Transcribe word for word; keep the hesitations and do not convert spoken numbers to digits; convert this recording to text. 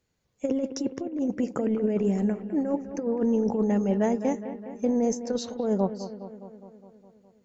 El equipo olímpico liberiano no obtuvo ninguna medalla en estos Juegos.